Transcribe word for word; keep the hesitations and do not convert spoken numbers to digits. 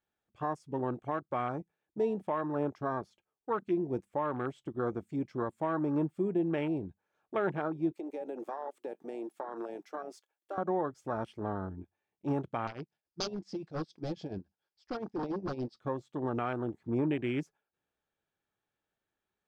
Possible in part by Maine Farmland Trust, working with farmers to grow the future of farming and food in Maine. Learn how you can get involved at maine farmland trust dot org slash learn. And by Maine Seacoast Mission, strengthening Maine's coastal and island communities